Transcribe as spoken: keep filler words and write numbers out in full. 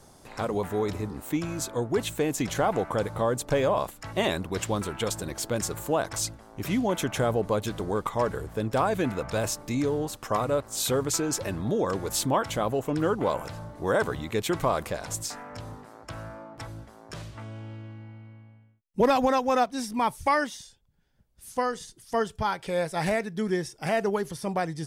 how to avoid hidden fees, or which fancy travel credit cards pay off, and which ones are just an expensive flex. If you want your travel budget to work harder, then dive into the best deals, products, services, and more with Smart Travel from NerdWallet, wherever you get your podcasts. What up, what up, what up? This is my first, first, first podcast. I had to do this. I had to wait for somebody just